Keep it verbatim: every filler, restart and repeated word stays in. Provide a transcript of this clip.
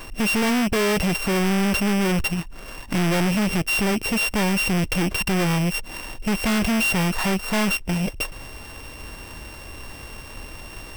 His long beard had fallen into the water, and when he had slaked his thirst and attempted to rise, he found himself held fast by it.